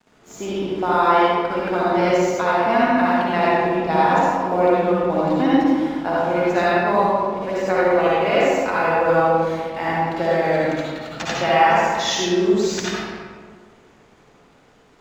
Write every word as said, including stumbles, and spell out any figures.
Simplify, click on this icon, I can add a new task or a new appointment. Uh, for example, if I start like this, I will enter a task, shoes,